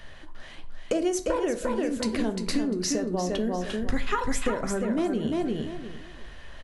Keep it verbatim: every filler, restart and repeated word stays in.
It is better, it is for, better you for you to come too, too, said Walter. Said Walter. Perhaps, Perhaps there are, there many. Are many.